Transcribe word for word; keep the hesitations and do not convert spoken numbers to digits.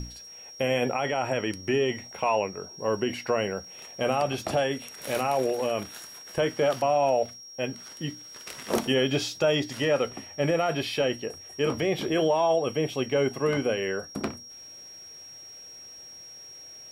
and I gotta have a big colander or a big strainer, and I'll just take and I will um, take that ball and you, yeah, it just stays together, and then I just shake it. It eventually, it'll all eventually go through there.